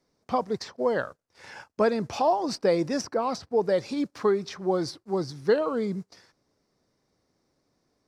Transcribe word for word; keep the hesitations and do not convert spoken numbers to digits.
public square. But in Paul's day, this gospel that he preached was, was very